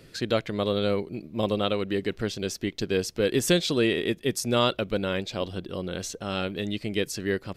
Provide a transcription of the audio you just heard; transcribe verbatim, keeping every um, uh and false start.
See, Doctor Maldonado, Maldonado would be a good person to speak to this, but essentially it, it's not a benign childhood illness, um, and you can get severe complications